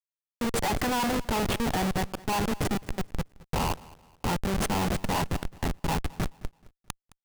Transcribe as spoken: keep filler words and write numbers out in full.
Its economic, cultural, and metropolitan centers are Arkansas, Jackson, and Washington.